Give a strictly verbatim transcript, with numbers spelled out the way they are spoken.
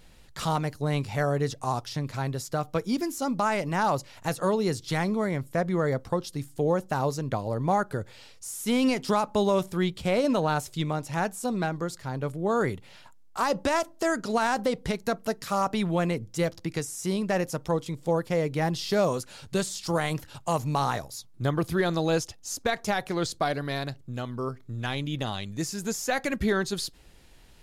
Comic Link, Heritage Auction kind of stuff, but even some buy it nows as early as January and February approached the four thousand dollars marker. Seeing it drop below three K in the last few months had some members kind of worried. I bet they're glad they picked up the copy when it dipped, because seeing that it's approaching four K again shows the strength of Miles. Number three on the list, Spectacular Spider-Man number ninety-nine. This is the second appearance of